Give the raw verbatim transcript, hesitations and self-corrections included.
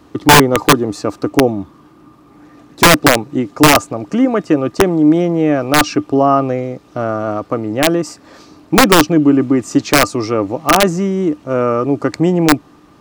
Хоть мы и находимся в таком теплом и классном климате, но тем не менее наши планы э, поменялись. Мы должны были быть сейчас уже в Азии, э, ну как минимум